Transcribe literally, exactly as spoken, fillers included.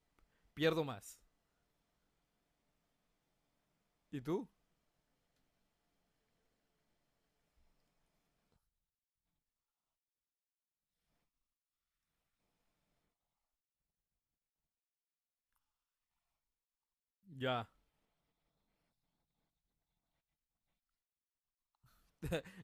Pierdo más. ¿Y tú? Ya.